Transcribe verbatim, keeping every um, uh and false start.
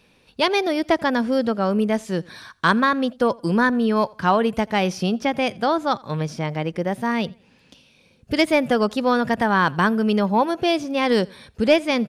八女の豊かな風土が生み出す甘みと旨みを香り高い新茶でどうぞお召し上がりください。プレゼントご希望の方は番組のホームページにあるプレゼン